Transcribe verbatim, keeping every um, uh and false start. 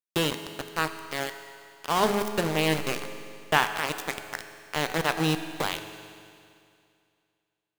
being the fact that all of the mandates that I transfer, uh, or that we play,